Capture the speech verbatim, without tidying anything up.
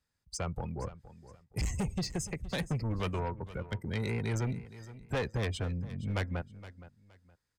szempontból. szempontból. És ezek nagyon durva dolgok lettek. Én érzem, teljesen megment.